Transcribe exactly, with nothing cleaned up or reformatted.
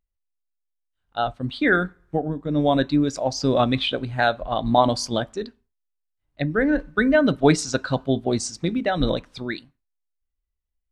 Uh, from here, what we're going to want to do is also uh, make sure that we have uh, mono selected. And bring, bring down the voices a couple voices, maybe down to like three.